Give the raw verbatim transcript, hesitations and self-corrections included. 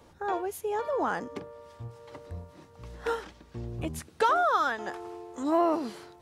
Oh, where's the other one? It's gone! Oh.